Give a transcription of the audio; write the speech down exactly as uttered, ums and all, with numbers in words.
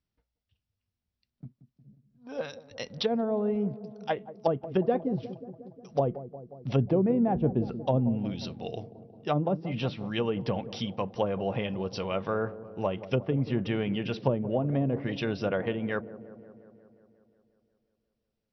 Generally, I like the deck is like the domain matchup is unlosable unless you just really don't keep a playable hand whatsoever. Like the things you're doing, you're just playing one mana creatures that are hitting your